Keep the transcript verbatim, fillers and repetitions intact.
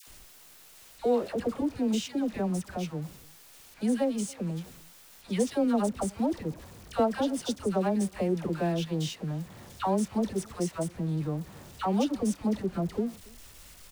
О, это крупный мужчина, прямо скажу. Независимый. Если он на вас посмотрит, то окажется, что за вами стоит другая женщина, а он смотрит сквозь вас на нее. А может, он смотрит на ту,